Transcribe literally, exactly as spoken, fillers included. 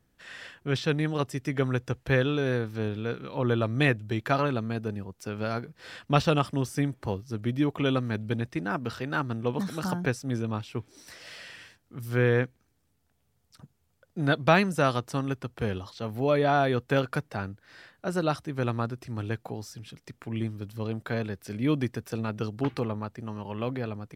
ושנים רציתי גם לטפל ול... או ללמד, בעיקר ללמד אני רוצה, ומה שאנחנו עושים פה זה בדיוק ללמד בנתינה, בחינם, אני לא נכון. מחפש מזה משהו. ו... בא עם זה הרצון לטפל. עכשיו, הוא היה יותר קטן, אז הלכתי ולמדתי מלא קורסים של טיפולים ודברים כאלה, אצל יהודית, אצל נדר בוטו, למדתי נומרולוגיה, למדתי